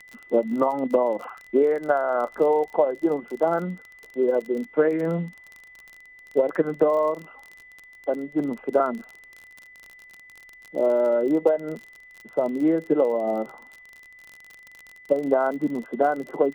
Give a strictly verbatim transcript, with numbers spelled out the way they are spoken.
but long door. In uh, so called Sudan, we have been praying, working the door, and in Sudan. Uh, even some years ago, when in Sudan, it's quite